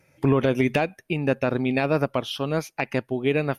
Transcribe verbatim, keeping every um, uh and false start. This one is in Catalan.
Pluralitat indeterminada de persones a què pogueren afectar